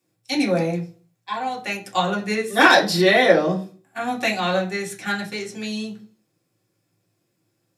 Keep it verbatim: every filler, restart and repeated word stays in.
Anyway, I don't think all of this... Not jail. I don't think all of this kind of fits me.